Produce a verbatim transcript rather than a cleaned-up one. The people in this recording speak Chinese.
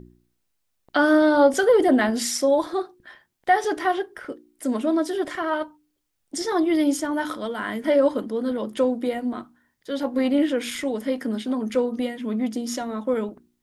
啊，这个有点难说，但是它是可怎么说呢？就是它，就像郁金香在荷兰，它也有很多那种周边嘛，就是它不一定是树，它也可能是那种周边，什么郁金香啊，或者